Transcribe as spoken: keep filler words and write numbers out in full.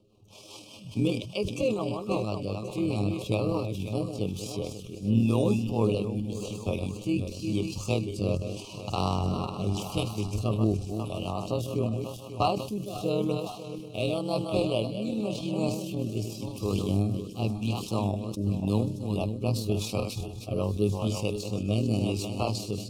Mais est-ce qu'il y a encore adapté un cadre du vingtième siècle? Non, pour la municipalité qui est prête à y faire des travaux. Alors attention, pas toute seule, elle en appelle à l'imagination des citoyens, habitants ou non, la place Château. Alors depuis cette semaine, un espace